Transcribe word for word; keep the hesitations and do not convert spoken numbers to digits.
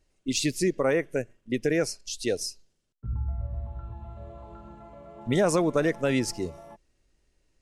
и чтецы проекта Литрес Чтец. Меня зовут Олег Новицкий.